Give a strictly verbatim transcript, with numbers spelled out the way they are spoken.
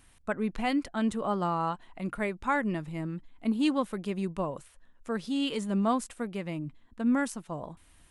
But repent unto Allah and crave pardon of Him, and He will forgive you both, for He is the most forgiving, the merciful.